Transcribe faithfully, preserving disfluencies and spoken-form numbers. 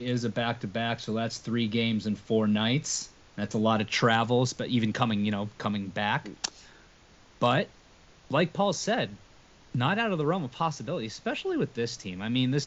is a back-to-back, so that's three games and four nights. That's a lot of travels, but even coming, you know, coming back. But like Paul said, not out of the realm of possibility, especially with this team. I mean, this